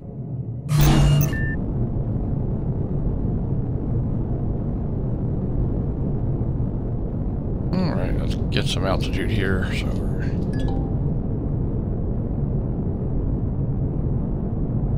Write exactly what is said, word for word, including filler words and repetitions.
Alright, let's get some altitude here. So we're